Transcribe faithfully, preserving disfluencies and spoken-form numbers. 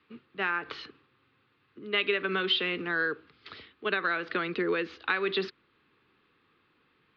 that negative emotion or whatever I was going through was I would just